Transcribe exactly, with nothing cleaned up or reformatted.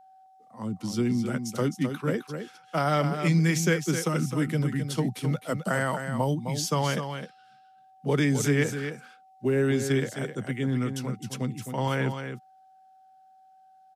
I presume that's totally correct. Um, in this episode, we're going to be talking about multi-site. What is it? Where is it at the beginning of twenty twenty-five?